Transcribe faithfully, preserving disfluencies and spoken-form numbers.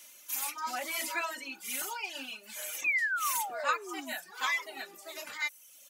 What is Rosie doing? Talk to him. Talk to him.